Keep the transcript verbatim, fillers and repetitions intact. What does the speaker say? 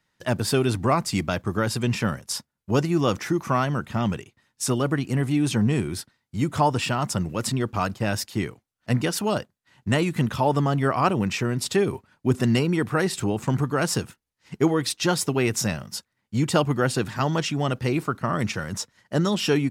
Episode is brought to you by Progressive Insurance. Whether you love true crime or comedy, celebrity interviews or news, you call the shots on what's in your podcast queue. And guess what? Now you can call them on your auto insurance too with the Name Your Price tool from Progressive. It works just the way it sounds. You tell Progressive how much you want to pay for car insurance, and they'll show you